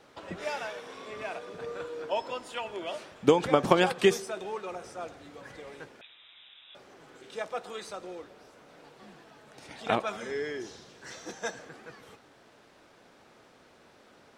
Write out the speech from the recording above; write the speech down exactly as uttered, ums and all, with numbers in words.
On compte sur vous. Hein. Donc ma première question. Qui a trouvé ça drôle dans la salle, en théorie. Qui n'a pas trouvé ça drôle? Qui n'a pas vu?